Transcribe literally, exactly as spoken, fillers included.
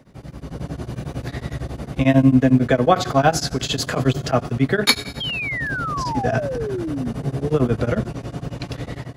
And then we've got a watch glass, which just covers the top of the beaker. See that a little bit better.